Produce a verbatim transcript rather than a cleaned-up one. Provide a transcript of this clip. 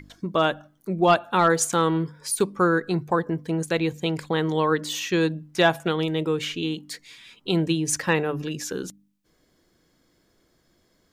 but what are some super important things that you think landlords should definitely negotiate in these kind of leases?